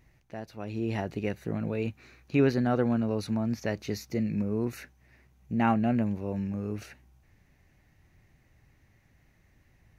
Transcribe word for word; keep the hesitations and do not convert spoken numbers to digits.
That's why he had to get thrown away. He was another one of those ones that just didn't move. Now none of them move.